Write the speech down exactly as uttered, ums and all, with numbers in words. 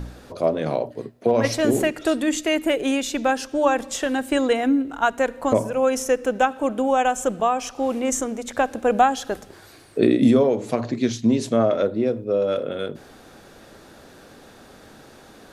Kanë hapur. Po me qenë se këto dy shtete i ishi bashkuar që në fillim, atër konsideroj se të dakorduara së bashku nisën diçka të përbashkët? Jo, faktikisht nisma rrjedh